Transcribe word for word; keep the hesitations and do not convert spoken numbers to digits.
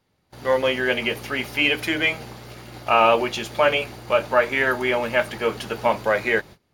Normally you're going to get three feet of tubing, uh, which is plenty, but right here we only have to go to the pump right here.